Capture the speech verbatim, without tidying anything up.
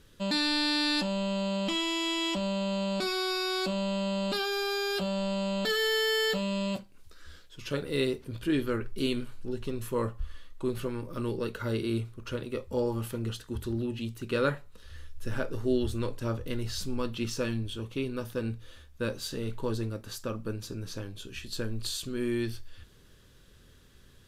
So trying to improve our aim, looking for going from a note like high A, we're trying to get all of our fingers to go to low G together to hit the holes and not to have any smudgy sounds, okay? Nothing that's uh, causing a disturbance in the sound, so it should sound smooth.